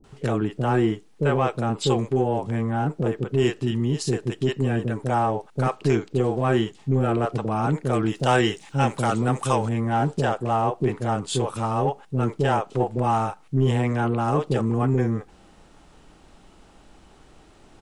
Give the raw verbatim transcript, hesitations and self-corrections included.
เกาหลีใต้แต่ว่าการส่งผู้ออกแรงงานไปประเทศที่มีเศรษฐกิจใหญ่ดังกล่าวกลับถูกโยกไว้เมื่อรัฐบาลเกาหลีใต้ห้ามการนําเข้าแรงงานจากลาวเป็นการชั่วคราวหลังจากพบว่ามีแรงงานลาวจํานวนหนึ่ง